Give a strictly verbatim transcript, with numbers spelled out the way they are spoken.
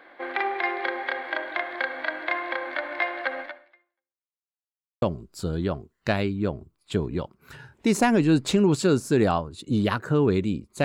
用则用，该用就用。第三个就是侵入式治疗，以牙科为例，在